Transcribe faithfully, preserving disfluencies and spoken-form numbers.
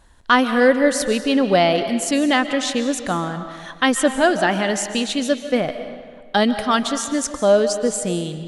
I heard her sweeping away, and soon after she was gone, I suppose I had a species of fit. Unconsciousness closed the scene.